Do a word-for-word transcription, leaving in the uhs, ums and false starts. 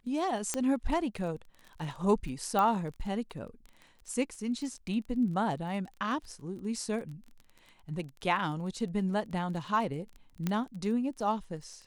Yes, and her petticoat. I hope you saw her petticoat. Six inches deep in mud, I am absolutely certain. And the gown which had been let down to hide it, not doing its office.